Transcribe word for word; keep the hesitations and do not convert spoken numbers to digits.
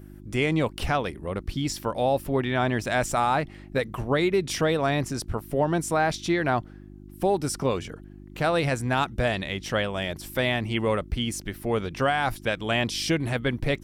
Daniel Kelly wrote a piece for All forty-niners S I that graded Trey Lance's performance last year. Now, full disclosure, Kelly has not been a Trey Lance fan. He wrote a piece before the draft that Lance shouldn't have been picked